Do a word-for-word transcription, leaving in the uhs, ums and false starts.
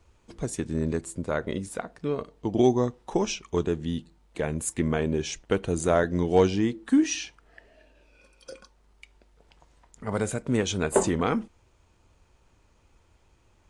passiert in den letzten Tagen. Ich sag nur Roger Kosch oder wie ganz gemeine Spötter sagen, Roger Küsch. Aber das hatten wir ja schon als Thema.